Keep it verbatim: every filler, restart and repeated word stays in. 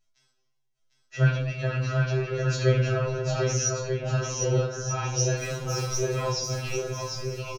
Try to make every try to make every straight out, straight out, straight out, four, five seconds, five seconds, five seconds,